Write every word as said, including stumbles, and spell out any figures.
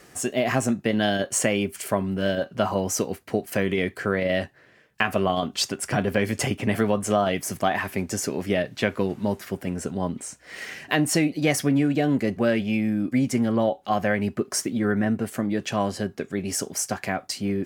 It hasn't been uh, saved from the, the whole sort of portfolio career avalanche that's kind of overtaken everyone's lives of like having to sort of, yeah, juggle multiple things at once. And so, yes, when you were younger, were you reading a lot? Are there any books that you remember from your childhood that really sort of stuck out to you?